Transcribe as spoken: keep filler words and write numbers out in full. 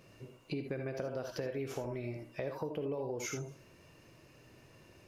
είπε με τρανταχτερή φωνή, «έχω το λόγο σου».